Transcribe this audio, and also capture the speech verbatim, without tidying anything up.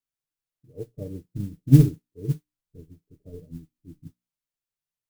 Die Aufgabe ist ziemlich schwierig, gell? Der sich total angestrichen.